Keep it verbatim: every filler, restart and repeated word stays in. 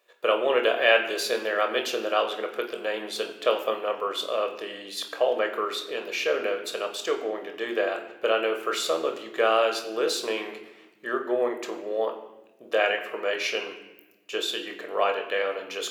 But I wanted to add this in there. I mentioned that I was going to put the names and telephone numbers of these call makers in the show notes, and I'm still going to do that. But I know for some of you guys listening, you're going to want that information just so you can write it down and just